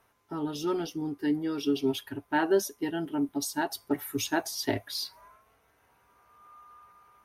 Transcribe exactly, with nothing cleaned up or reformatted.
A les zones muntanyoses o escarpades eren reemplaçats per fossats secs.